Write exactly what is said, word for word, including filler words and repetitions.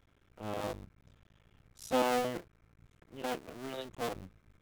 Um, so, you know, really important